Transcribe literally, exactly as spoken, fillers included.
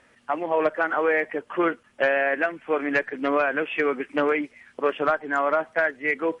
هەموو هەوڵەکان ئەوەیە کە کورد لەم فۆرمیلەکردنەوە لەو شێوەگرتنەوەی ڕۆژهەڵاتی ناوەڕاستە جێگە و